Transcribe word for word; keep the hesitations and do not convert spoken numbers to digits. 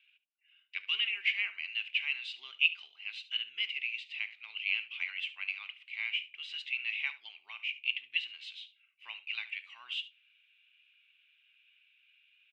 The billionaire chairman of China's Li Yikai has admitted his technology empire is running out of cash to sustain a headlong rush into businesses, from electric cars